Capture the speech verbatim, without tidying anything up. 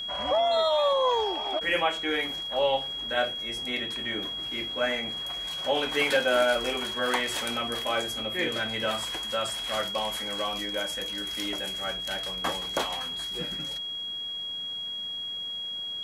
Pretty much doing all that is needed to do. Keep playing. Only thing that a uh, little bit worries when number five is on the field and he does does start bouncing around, you guys set your feet and try to tackle him going with the arms. Yeah.